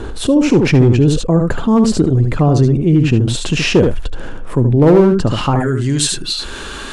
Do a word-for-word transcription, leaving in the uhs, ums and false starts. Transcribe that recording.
Social changes are constantly causing agents to shift from lower to higher uses.